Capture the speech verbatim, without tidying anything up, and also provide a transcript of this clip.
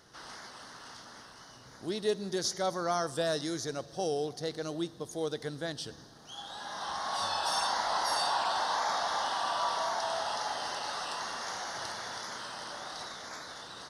We didn't discover our values in a poll taken a week before the convention.